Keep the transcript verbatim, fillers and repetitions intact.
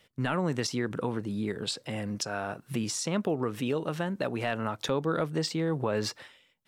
not only this year, but over the years. And uh, the sample reveal event that we had in October of this year was